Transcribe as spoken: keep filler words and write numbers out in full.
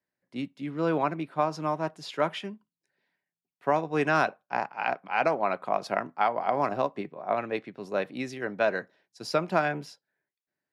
Do you, do you really want to be causing all that destruction? Probably not. I, I, I don't want to cause harm. I, I want to help people. I want to make people's life easier and better. So sometimes